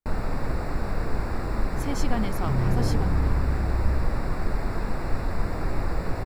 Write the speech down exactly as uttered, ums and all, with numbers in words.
세 시간에서 다섯 시간